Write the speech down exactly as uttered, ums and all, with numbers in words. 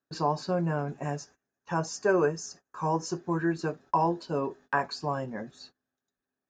It was also known as "taustois", called supporters of Aalto axe liners.